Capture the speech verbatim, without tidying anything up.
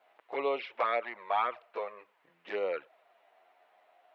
Kolozsvári Márton György.